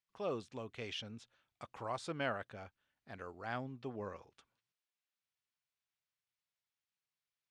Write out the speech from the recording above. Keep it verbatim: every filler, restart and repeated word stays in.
closed locations across America and around the world.